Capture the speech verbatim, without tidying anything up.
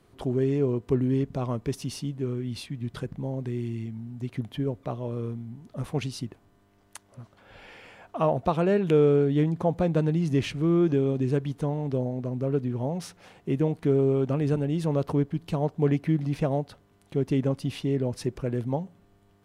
trouvés euh, pollués par un pesticide euh, issu du traitement des, des cultures par euh, un fongicide. Voilà. Alors, en parallèle, euh, il y a une campagne d'analyse des cheveux de, des habitants dans, dans, dans la Durance. Et donc, euh, dans les analyses, on a trouvé plus de quarante molécules différentes qui ont été identifiées lors de ces prélèvements.